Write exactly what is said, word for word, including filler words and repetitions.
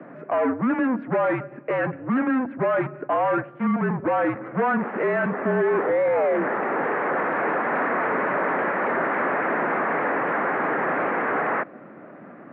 are women's rights, and women's rights are human rights once and for all.